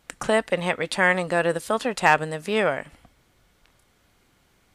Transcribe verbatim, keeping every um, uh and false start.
the clip and hit return and go to the filter tab in the viewer.